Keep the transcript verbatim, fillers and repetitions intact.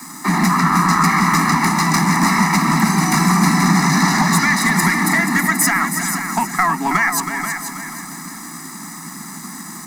Hulk smash hits make ten different sounds. Hulk power glow mask.